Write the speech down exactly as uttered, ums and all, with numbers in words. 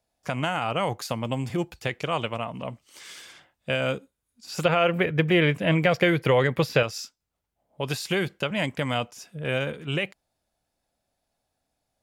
nära också, men de upptäcker aldrig varandra. Eh, så det här det blir en ganska utdragen process. Och det slutar väl egentligen med att eh, Lex